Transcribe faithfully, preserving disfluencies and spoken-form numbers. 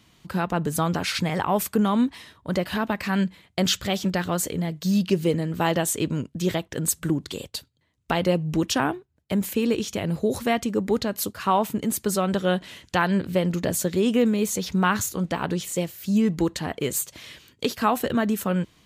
Körper besonders schnell aufgenommen und der Körper kann entsprechend daraus Energie gewinnen, weil das eben direkt ins Blut geht. Bei der Butter empfehle ich dir, eine hochwertige Butter zu kaufen, insbesondere dann, wenn du das regelmäßig machst und dadurch sehr viel Butter isst. Ich kaufe immer die von